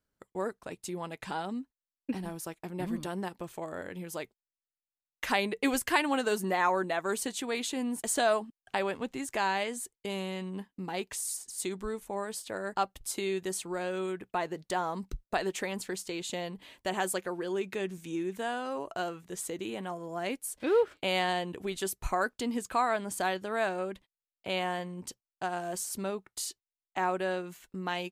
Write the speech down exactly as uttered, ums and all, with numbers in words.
work. Like, do you want to come? And I was like, I've never mm. done that before. And he was like, kind it was kind of one of those now or never situations. So I went with these guys in Mike's Subaru Forester up to this road by the dump, by the transfer station that has like a really good view though of the city and all the lights. Ooh. And we just parked in his car on the side of the road and uh, smoked out of Mike